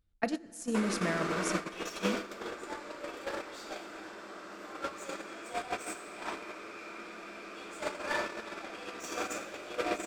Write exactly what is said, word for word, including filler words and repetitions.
I didn't see Miss Marable, said the Captain.